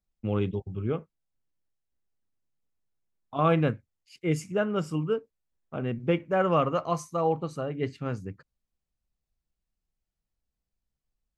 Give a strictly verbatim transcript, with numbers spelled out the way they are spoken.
orayı dolduruyor. Aynen. Eskiden nasıldı? Hani bekler vardı, asla orta sahaya geçmezdi.